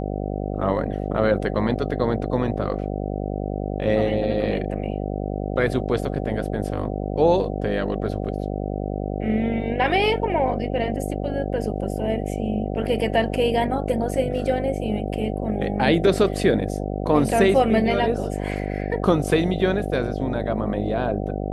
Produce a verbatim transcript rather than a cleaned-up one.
Ah, bueno. A ver, te comento, te comento, comentador. Coméntame, Eh, coméntame. Presupuesto que tengas pensado. O te hago el presupuesto. Mm, dame como diferentes tipos de presupuesto, a ver si. Porque qué tal que diga, no, tengo seis millones y me quede con Eh, hay un, dos opciones. Con un seis Transformer en la millones, cosa. con seis millones te haces una gama media alta.